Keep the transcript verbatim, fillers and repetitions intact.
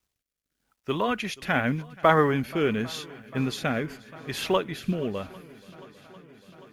The largest town, Barrow-in-Furness, in the south, is slightly smaller.